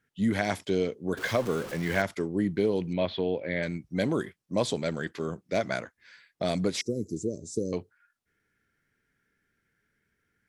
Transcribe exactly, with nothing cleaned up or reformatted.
you have to recover and you have to rebuild muscle and memory, muscle memory for that matter, um, but strength as well. So